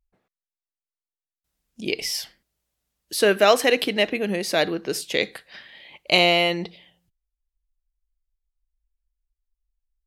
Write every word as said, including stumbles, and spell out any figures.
Yes. So Val's had a kidnapping on her side with this chick, and